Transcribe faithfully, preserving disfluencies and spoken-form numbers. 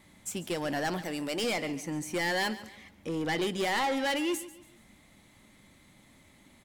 Así que bueno, damos la bienvenida a la licenciada eh, Valeria Álvarez.